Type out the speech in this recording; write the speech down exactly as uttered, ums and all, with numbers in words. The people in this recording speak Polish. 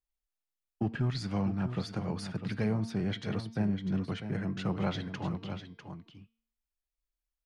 Upiór zwolna prostował swe drgające jeszcze rozpędnym pośpiechem przeobrażeń członki.